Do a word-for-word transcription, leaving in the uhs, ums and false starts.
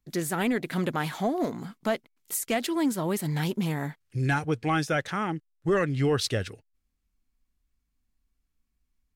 designer to come to my home, but scheduling's always a nightmare. Not with Blinds dot com. We're on your schedule.